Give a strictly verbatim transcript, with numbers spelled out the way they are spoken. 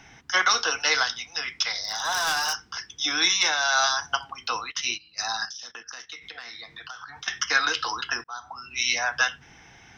Các đối tượng đây là những người trẻ dưới uh, năm mươi tuổi thì uh, sẽ được uh, chích cái này, và người ta khuyến khích cái lứa tuổi từ ba mươi uh, đến